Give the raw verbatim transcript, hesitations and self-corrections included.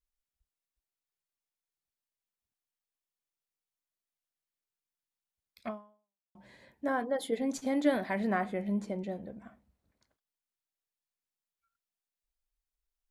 哦，那那学生签证还是拿学生签证对吧？